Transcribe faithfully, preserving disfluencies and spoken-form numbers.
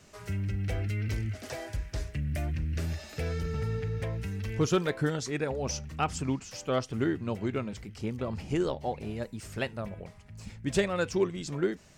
På søndag køres et af årets absolut største løb, når rytterne skal kæmpe om hæder og ære i Flandern rundt. Vi taler naturligvis om løb,